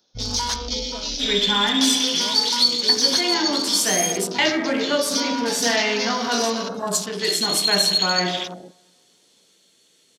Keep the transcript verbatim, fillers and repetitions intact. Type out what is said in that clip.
Three times. And the thing I want to say is everybody, lots of people are saying, oh, how long are the positives, it's not specified.